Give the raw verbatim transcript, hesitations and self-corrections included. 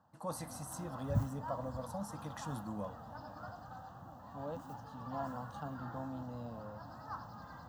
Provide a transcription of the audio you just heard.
L'écosse excessive réalisée par l'Overson, c'est quelque chose de wow. Oui, effectivement, on est en train de dominer